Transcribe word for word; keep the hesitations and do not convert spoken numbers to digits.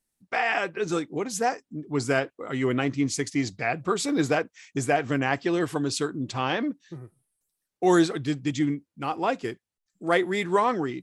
bad. It's like, what is that? Was that, are you a nineteen sixties bad person? Is that, is that vernacular from a certain time? Mm-hmm. Or is, did, did you not like it? Right read, wrong read.